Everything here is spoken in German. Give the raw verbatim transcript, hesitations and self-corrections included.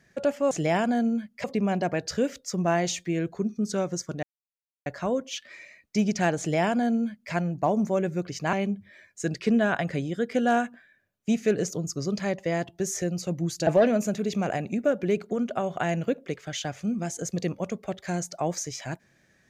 davor das Lernen, die man dabei trifft, zum Beispiel Kundenservice von der Couch. Digitales Lernen, kann Baumwolle wirklich sein? Sind Kinder ein Karrierekiller? Wie viel ist uns Gesundheit wert? Bis hin zur Booster. Da wollen wir uns natürlich mal einen Überblick und auch einen Rückblick verschaffen, was es mit dem Otto-Podcast auf sich hat.